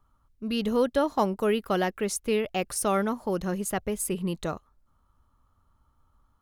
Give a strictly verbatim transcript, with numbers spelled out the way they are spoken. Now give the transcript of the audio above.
বিধৌত শংকৰী কলাকৃষ্টিৰ এক স্বৰ্ণসৌধ হিচাপে চিহ্নিত